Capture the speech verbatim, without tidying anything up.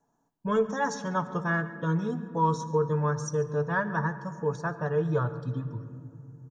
مهمتر از شناخت و قدردانی، بازخورد موثر دادن و حتی فرصت برای یادگیری بود.